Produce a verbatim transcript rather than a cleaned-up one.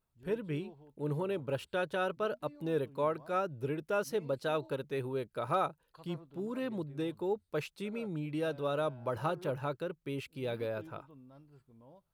फिर भी, उन्होंने भ्रष्टाचार पर अपने रिकॉर्ड का दृढ़ता से बचाव करते हुए कहा कि पूरे मुद्दे को पश्चिमी मीडिया द्वारा बढ़ा चढ़ाकर पेश किया गया था।